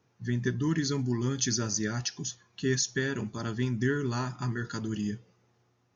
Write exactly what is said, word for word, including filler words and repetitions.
Vendedores ambulantes asiáticos que esperam para vender lá a mercadoria.